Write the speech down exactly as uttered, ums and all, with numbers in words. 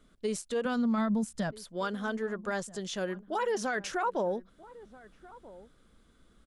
They stood on the marble steps, one hundred abreast, and shouted, "What is our trouble?"